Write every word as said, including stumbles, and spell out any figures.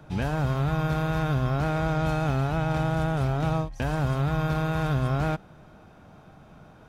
Now, now.